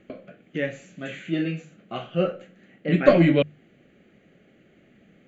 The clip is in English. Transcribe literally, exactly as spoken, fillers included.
yes my feelings are hurt and we my thought we were